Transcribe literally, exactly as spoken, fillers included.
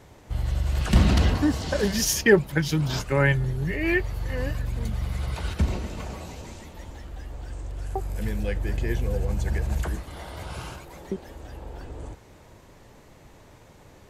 I just see a bunch of them just going. I mean, like, the occasional ones are getting through.